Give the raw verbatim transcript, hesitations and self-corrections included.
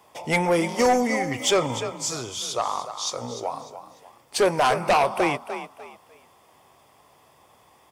因为忧郁症自杀身亡，这难道对